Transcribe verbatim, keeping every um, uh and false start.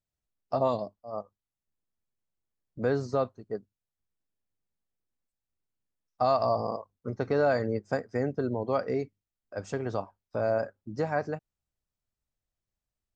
اه اه بالظبط كده. اه اه آه. انت كده يعني فا- فهمت الموضوع ايه بشكل صح. فدي حاجات اللي